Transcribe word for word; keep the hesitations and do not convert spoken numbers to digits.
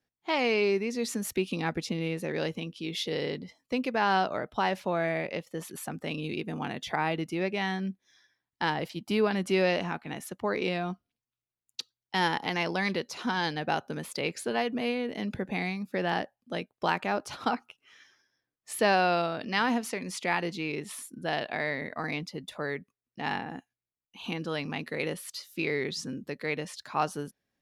Hey, these are some speaking opportunities I really think you should think about or apply for if this is something you even want to try to do again. Uh, if you do want to do it, how can I support you? Uh, and I learned a ton about the mistakes that I'd made in preparing for that like blackout talk. So now I have certain strategies that are oriented toward uh, handling my greatest fears and the greatest causes.